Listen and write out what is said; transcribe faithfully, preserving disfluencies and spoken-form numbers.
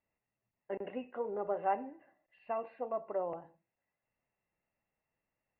Enric el Navegant s'alça a la proa.